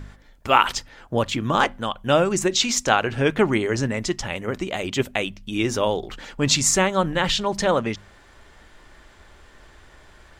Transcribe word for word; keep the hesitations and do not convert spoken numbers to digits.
But what you might not know is that she started her career as an entertainer at the age of eight years old, when she sang on national television